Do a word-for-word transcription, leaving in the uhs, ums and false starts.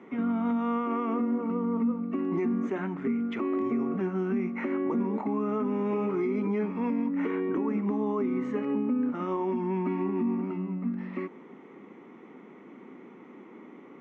Nhân gian về trọ nhiều nơi, bâng khuâng vì những đôi môi rất hồng.